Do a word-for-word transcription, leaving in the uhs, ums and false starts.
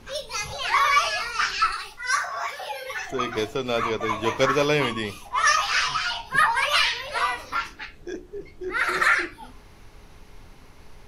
तो कैसा नाच करता है जो कर चला है मुझे